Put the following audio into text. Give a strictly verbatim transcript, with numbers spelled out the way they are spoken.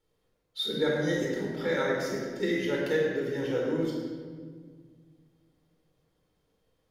Ce dernier étant prêt à accepter, Jaquette devient jalouse.